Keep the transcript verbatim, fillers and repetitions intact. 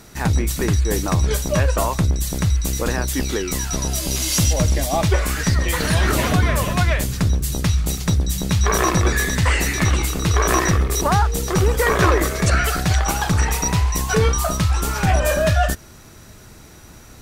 happy place right now. That's all. What a happy place. Oh, I can't off it. What? What are you guys doing?